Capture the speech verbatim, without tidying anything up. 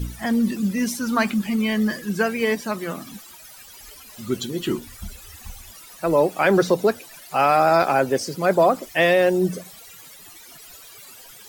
And this is my companion, Xavier Savion. Good to meet you. Hello, I'm Bristlepflick. Uh, uh, this is my bog, and